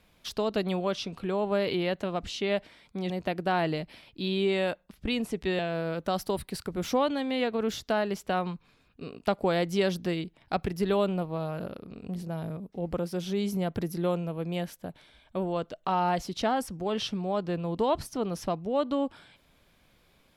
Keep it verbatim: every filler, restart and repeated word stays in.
что-то не очень клевое, и это вообще не и так далее. И, в принципе, толстовки с капюшонами, я говорю, считались там такой одеждой определенного, не знаю, образа жизни, определенного места. Вот. А сейчас больше моды на удобство, на свободу.